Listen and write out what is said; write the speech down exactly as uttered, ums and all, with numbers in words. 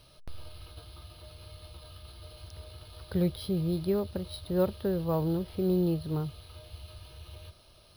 включи видео про четвертую волну феминизма